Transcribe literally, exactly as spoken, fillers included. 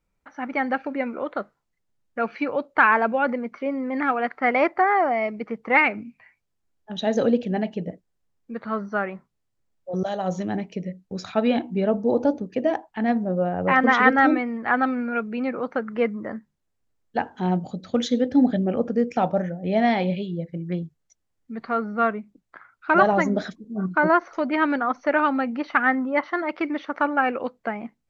صاحبتي عندها فوبيا من القطط. لو في قطة على بعد مترين منها ولا ثلاثة بتترعب. انا مش عايزه اقولك ان انا كده. بتهزري؟ والله العظيم انا كده، واصحابي بيربوا قطط وكده، انا ما ب- انا بدخلش انا بيتهم. من انا من مربين القطط جدا. لا، انا ما بدخلش بيتهم غير ما القطه دي تطلع بره، يا انا يا هي في البيت. بتهزري؟ والله خلاص العظيم نج... بخاف منهم من القطط. خلاص خديها من قصرها وما تجيش عندي عشان اكيد مش هطلع القطة يعني.